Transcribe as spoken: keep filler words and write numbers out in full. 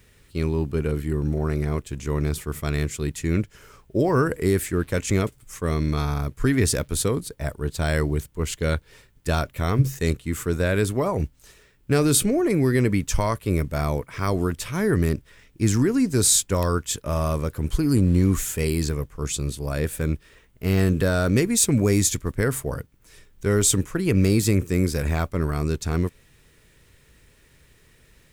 taking a little bit of your morning out to join us for Financially Tuned. Or if you're catching up from uh, previous episodes at retire with bushka dot com, thank you for that as well. Now, this morning we're going to be talking about how retirement is really the start of a completely new phase of a person's life and, and uh, maybe some ways to prepare for it. There are some pretty amazing things that happen around the time of